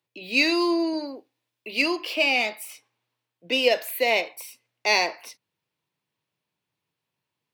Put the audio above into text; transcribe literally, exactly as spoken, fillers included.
you you can't be upset at